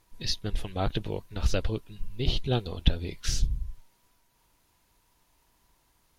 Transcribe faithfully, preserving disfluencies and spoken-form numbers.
Ist man von Magdeburg nach Saarbrücken nicht lange unterwegs.